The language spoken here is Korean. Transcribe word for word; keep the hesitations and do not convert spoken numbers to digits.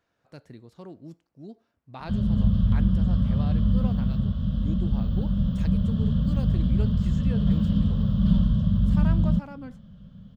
맞닥뜨리고 서로 웃고 마주서서 앉아서 대화를 끌어나가고 유도하고 자기 쪽으로 끌어들이고 이런 기술이라도 배울 수 있는 거거든요. 사람과 사람을